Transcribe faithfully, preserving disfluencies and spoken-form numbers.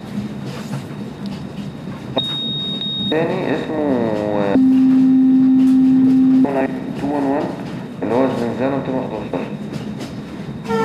تاني اسمه ميتين وحداشر اللي هو الزنزانة ميتين وحداشر.